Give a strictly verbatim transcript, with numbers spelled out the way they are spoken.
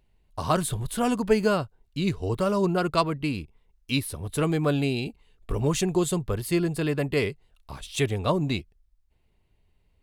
ఆరు సంవత్సరాలకు పైగా ఈ హోదాలో ఉన్నారు కాబట్టి, ఈ సంవత్సరం మిమ్మల్ని ప్రమోషన్ కోసం పరిశీలించలేదంటే ఆశ్చర్యంగా ఉంది.